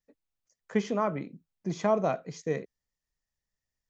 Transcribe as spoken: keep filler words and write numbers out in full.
Kışın abi dışarıda işte